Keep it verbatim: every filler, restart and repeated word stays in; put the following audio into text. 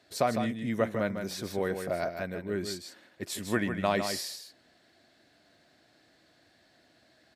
Simon, Simon you, you recommended the Savoy Affair, and it was, it's, it's really nice